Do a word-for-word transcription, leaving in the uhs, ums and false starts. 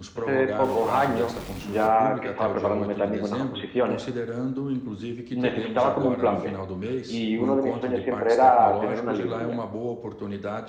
Eh, poco años, ya que estaba preparándome también con las oposiciones, necesitaba como un plan B. Y uno de mis sueños siempre era tener una librería.